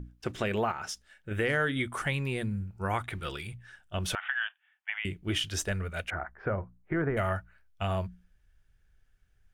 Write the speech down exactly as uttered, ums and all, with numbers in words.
to play last. Their Ukrainian rockabilly. Um, so I figured maybe we should just end with that track. So here they are. Um,